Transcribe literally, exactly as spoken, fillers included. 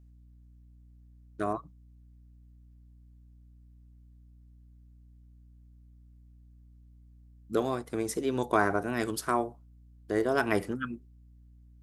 Đó. Đúng rồi, thì mình sẽ đi mua quà vào cái ngày hôm sau. Đấy, đó là ngày thứ năm.